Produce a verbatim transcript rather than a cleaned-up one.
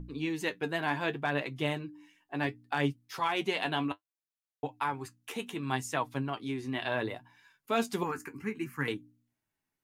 use it, but then I heard about it again, and I I tried it, and I'm like, well, I was kicking myself for not using it earlier. First of all, it's completely free.